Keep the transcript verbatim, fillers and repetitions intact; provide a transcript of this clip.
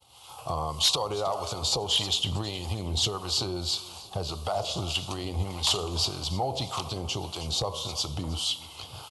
Um, started out with an associate's degree in human services, has a bachelor's degree in human services, multi-credentialed in substance abuse.